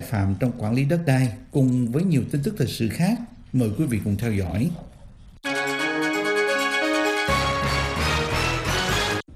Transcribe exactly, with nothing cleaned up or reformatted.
phạm trong quản lý đất đai cùng với nhiều tin tức thời sự khác. Mời quý vị cùng theo dõi.